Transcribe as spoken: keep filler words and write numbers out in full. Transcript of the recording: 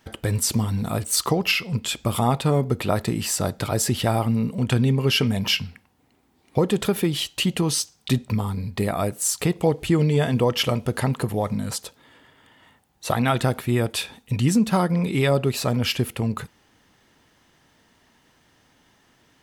Benzmann. Als Coach und Berater begleite ich seit dreißig Jahren unternehmerische Menschen. Heute treffe ich Titus Dittmann, der als Skateboard-Pionier in Deutschland bekannt geworden ist. Sein Alltag wird in diesen Tagen eher durch seine Stiftung